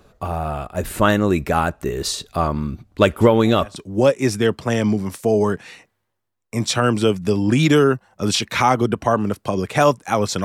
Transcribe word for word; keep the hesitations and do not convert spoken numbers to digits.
Uh, I finally got this. Um, like growing up, what is their plan moving forward in terms of the leader of the Chicago Department of Public Health, Allison